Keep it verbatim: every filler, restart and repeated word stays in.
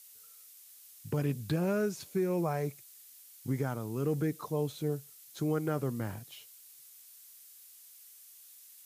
But it does feel like we got a little bit closer to another match.